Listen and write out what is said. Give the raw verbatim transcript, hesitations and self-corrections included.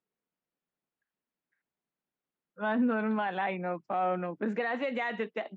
Más normal, ay no, Pau, no. Pues gracias, ya, ya,